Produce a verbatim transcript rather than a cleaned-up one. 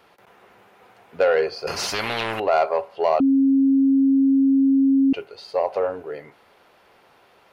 There is a similar lava flood to the southern rim.